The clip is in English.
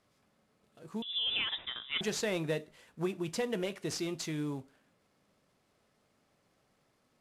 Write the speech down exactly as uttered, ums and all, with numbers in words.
Who? I'm just saying that we, we tend to make this into